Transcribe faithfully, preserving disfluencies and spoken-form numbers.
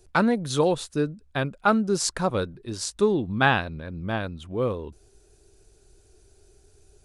Unexhausted and undiscovered is still man and man's world.